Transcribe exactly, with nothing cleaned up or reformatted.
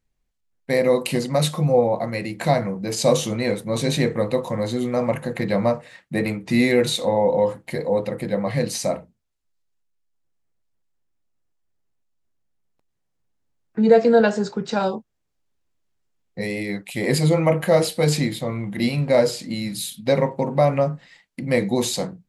pero que es más como americano, de Estados Unidos. No sé si de pronto conoces una marca que llama Denim Tears o, o que, otra que llama Hellstar. Mira que no las he escuchado. Eh, que esas son marcas, pues sí, son gringas y s- de ropa urbana y me gustan.